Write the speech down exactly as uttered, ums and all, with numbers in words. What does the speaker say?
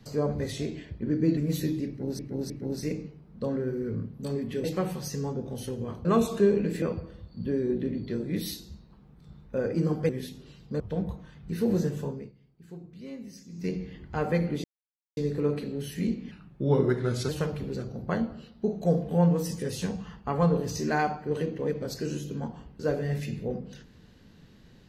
qui va empêcher le bébé de venir se déposer, poser, poser dans le, dans l'utérus, pas forcément de concevoir. Lorsque le fibre de, de l'utérus, euh, il n'empêche. Donc, il faut vous informer. Il faut bien discuter avec le gynécologue qui vous suit ou avec la sage-femme qui vous accompagne pour comprendre votre situation avant de rester là à pleurer, pleurer parce que justement, vous avez un fibrome.